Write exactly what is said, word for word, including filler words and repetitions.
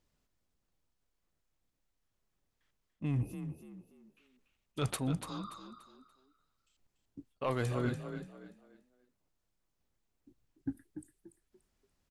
Hum. Atum. Ok, ok.